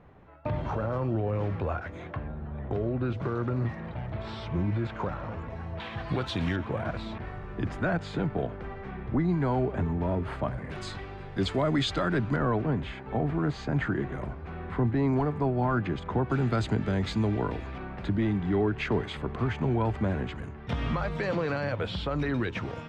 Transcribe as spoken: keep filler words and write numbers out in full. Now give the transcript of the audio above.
Crown Royal Black. Bold as bourbon, smooth as Crown. What's in your glass? It's that simple. We know and love finance. It's why we started Merrill Lynch over a century ago. From being one of the largest corporate investment banks in the world to being your choice for personal wealth management. My family and I have a Sunday ritual.